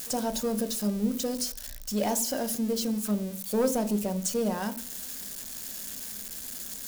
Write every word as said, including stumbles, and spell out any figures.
Literatur wird vermutet, die Erstveröffentlichung von Rosa Gigantea